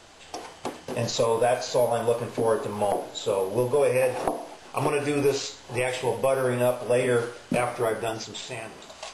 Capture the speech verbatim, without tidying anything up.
And so that's all I'm looking for at the moment. So we'll go ahead. I'm going to do this, the actual buttering up later after I've done some sanding.